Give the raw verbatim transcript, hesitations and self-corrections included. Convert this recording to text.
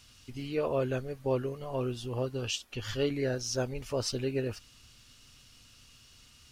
یه عالمه بالون آرزوها داشت که خیلی از زمین فاصله گرفته